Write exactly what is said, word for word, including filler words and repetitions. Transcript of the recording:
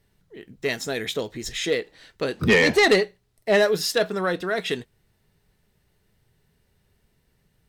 Dan Snyder's still a piece of shit, but yeah. they did it, and that was a step in the right direction.